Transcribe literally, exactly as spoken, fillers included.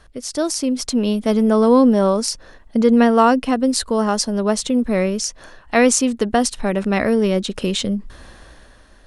It still seems to me that in the Lowell Mills, and in my log cabin schoolhouse on the western prairies, I received the best part of my early education.